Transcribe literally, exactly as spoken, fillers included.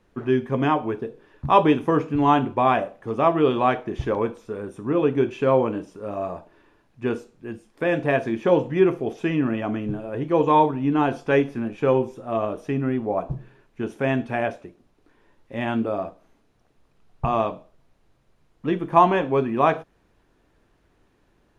do come out with it, I'll be the first in line to buy it, because I really like this show. It's uh, it's a really good show, and it's uh, just it's fantastic. It shows beautiful scenery. I mean, uh, he goes all over the United States, and it shows uh, scenery what just fantastic. And uh, uh, leave a comment whether you like.